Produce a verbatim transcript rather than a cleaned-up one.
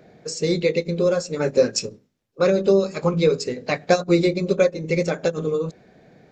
সেই ডেটে কিন্তু ওরা সিনেমা দেখতে যাচ্ছে। এবারে হয়তো এখন কি হচ্ছে, একটা উইকে কিন্তু প্রায় তিন থেকে চারটা নতুন নতুন